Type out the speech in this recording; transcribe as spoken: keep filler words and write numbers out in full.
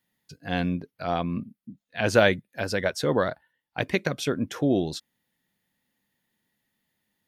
And um, as I as I got sober, I, I picked up certain tools.